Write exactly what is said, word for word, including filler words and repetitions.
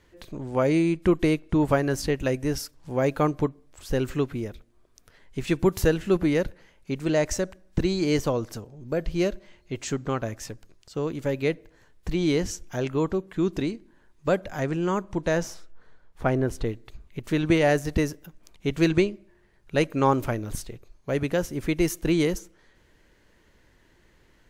Why to take two final state like this? Why can't put self loop here? If you put self loop here, it will accept three A's also, but here it should not accept. So if I get three A's, I'll go to Q three, but I will not put as final state. It will be as it is, it will be like non-final state. Why? Because if it is three A's,